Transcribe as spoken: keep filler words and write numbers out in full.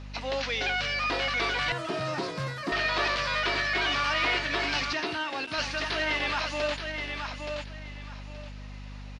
four wheel four wheel ما اريد منك جنة والبس الطيني محبوب